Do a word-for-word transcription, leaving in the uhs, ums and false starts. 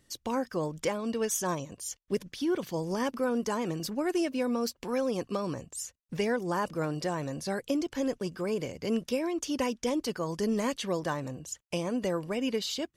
Sparkle down to a science with beautiful lab-grown diamonds worthy of your most brilliant moments. Their lab-grown diamonds are independently graded and guaranteed identical to natural diamonds, and they're ready to ship